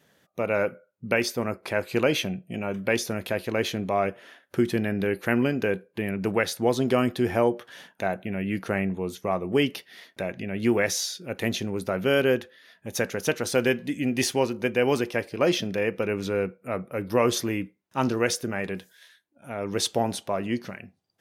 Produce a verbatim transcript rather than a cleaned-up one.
but uh, based on a calculation, you know, based on a calculation by Putin and the Kremlin that, you know, the West wasn't going to help, that, you know, Ukraine was rather weak, that, you know, U S attention was diverted, et cetera, et cetera. So that this was that there was a calculation there, but it was a, a, a grossly underestimated uh, response by Ukraine.